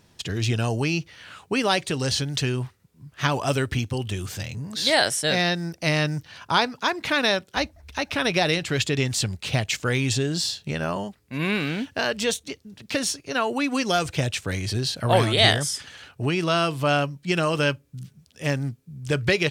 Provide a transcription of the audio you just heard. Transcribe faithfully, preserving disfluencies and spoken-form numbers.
You know, we we like to listen to how other people do things. Yes. Uh, and and I'm I'm kind of I I kind of got interested in some catchphrases, you know. Mm. Uh, just because, you know, we we love catchphrases around oh, yes. here. We love uh, you know, the and the biggest